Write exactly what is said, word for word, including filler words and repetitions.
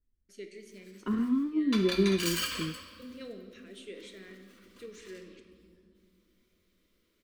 而且之前啊，原来如此。冬天我们爬雪山就是你。